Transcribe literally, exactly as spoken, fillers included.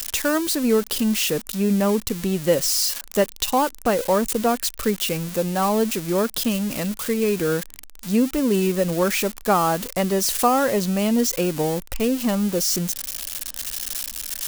terms of your kingship you know to be this, that taught by orthodox preaching the knowledge of your King and Creator, you believe and worship God, and as far as man is able, pay him the sin-